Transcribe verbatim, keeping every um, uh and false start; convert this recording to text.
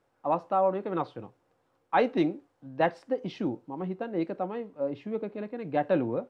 අවස්ථාව වල එක වෙනස් වෙනවා. I think that's the issue. මම හිතන්නේ ඒක තමයි issue එක කියලා කියන්නේ ගැටලුව.